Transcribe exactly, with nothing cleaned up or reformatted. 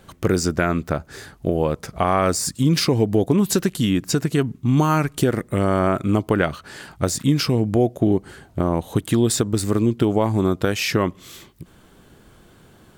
президента. От. А з іншого боку, ну це такі, це таке маркер е, на полях. А з іншого боку, е, хотілося б звернути увагу на те, що